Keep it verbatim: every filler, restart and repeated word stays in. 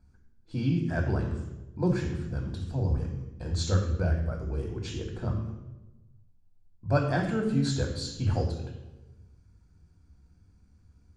He, at length, motioned for them to follow him, and started back by the way which he had come. But after a few steps he halted.